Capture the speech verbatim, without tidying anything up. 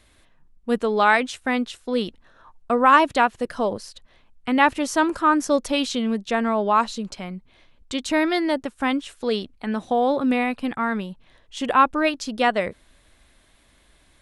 with a large French fleet, arrived off the coast, and after some consultation with General Washington, determined that the French fleet and the whole American army should operate together.